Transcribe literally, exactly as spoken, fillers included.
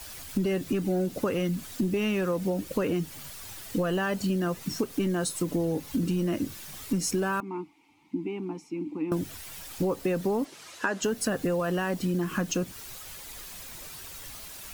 nder ibonko'en be yorobonko'en wala diina fuɗɗi nastugo diina islama be masinko'en, woɓɓe bo ha jotta ɓe wala diina ha jotta.